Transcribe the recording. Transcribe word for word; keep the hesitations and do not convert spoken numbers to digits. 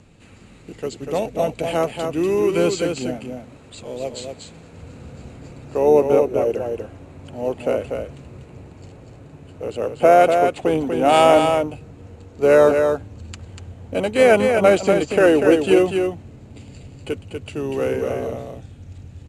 because we don't want to have to do this again. So let's go a bit lighter. Okay. There's our patch between beyond there. And again, a nice thing to carry with you. Get, get to a uh,